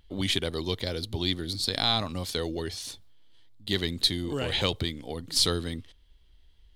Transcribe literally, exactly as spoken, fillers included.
we should ever look at as believers and say, I don't know if they're worth giving to right. or helping or serving.